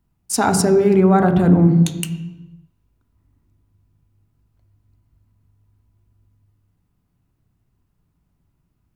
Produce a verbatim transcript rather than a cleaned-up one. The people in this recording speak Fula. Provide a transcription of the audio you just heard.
Sa'asaweere warata ɗum.